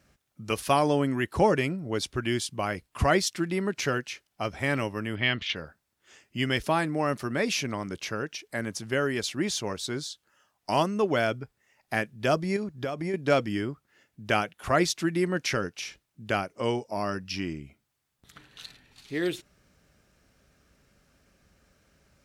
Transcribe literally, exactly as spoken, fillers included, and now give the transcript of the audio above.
The following recording was produced by Christ Redeemer Church of Hanover, New Hampshire. You may find more information on the church and its various resources on the web at w w w dot christ redeemer church dot org. Here's